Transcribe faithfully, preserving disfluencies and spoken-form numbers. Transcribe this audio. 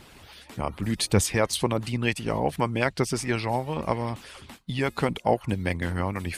ja, blüht das Herz von Nadine richtig auf. Man merkt, das ist ihr Genre, aber ihr könnt auch eine Menge hören und ich